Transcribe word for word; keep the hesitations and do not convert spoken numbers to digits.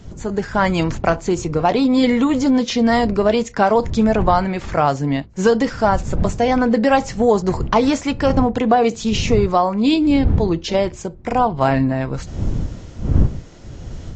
С дыханием в процессе говорения люди начинают говорить короткими рваными фразами, задыхаться, постоянно добирать воздух, а если к этому прибавить еще и волнение, получается провальное выступление.